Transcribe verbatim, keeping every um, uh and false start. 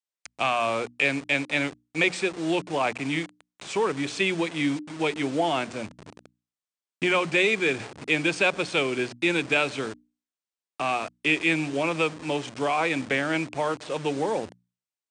uh, and, and, and it makes it look like, and you sort of, you see what you, what you want. And, you know, David in this episode is in a desert, uh, in one of the most dry and barren parts of the world.